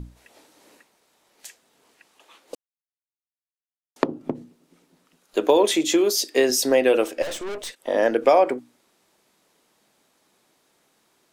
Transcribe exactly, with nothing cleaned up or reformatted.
The bowl she chose is made out of ash wood and about